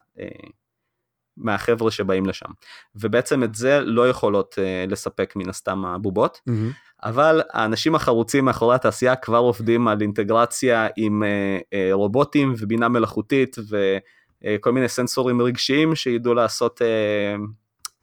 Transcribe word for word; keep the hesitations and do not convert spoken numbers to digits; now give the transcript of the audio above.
מהחבר'ה שבאים לשם, ובעצם את זה לא יכולות לספק מן הסתם הבובות, אבל האנשים החרוצים מאחורי התעשייה כבר עובדים על אינטגרציה עם רובוטים ובינה מלאכותית וכל מיני סנסורים רגשיים שידעו לעשות